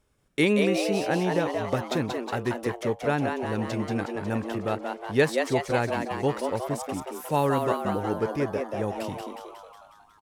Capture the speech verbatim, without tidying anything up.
ꯏꯪ ꯂꯤꯁꯤꯡ ꯑꯅꯤꯗ ꯕꯆꯆꯟ ꯑꯗꯤꯇ꯭ꯌ ꯆꯣꯄ꯭ꯔꯥꯅ ꯂꯝꯖꯤꯡꯗꯨꯅ ꯅꯝꯈꯤꯕ ꯌꯁ ꯆꯣꯄ꯭ꯔꯥꯒꯤ ꯕꯣꯛꯁ ꯑꯣꯐꯤꯁꯀꯤ ꯐꯥꯎꯔꯕ ꯃꯣꯍꯕꯕꯇꯦꯗ ꯌꯥꯎꯈꯤ꯫